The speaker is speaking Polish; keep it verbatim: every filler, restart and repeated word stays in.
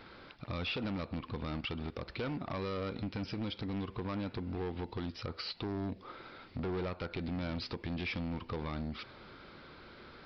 siedem lat nurkowałem przed wypadkiem, ale intensywność tego nurkowania to było w okolicach stu. Były lata, kiedy miałem sto pięćdziesiąt nurkowań.